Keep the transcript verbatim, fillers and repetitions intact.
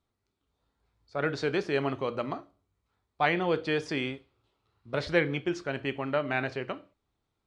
Sorry to say this, ఏమనుకోవద్దమ్మా. పైన వచ్చేసి brush దగ్గర నిపిల్స్ కనిపించకుండా మేనేజ్ చేయటం,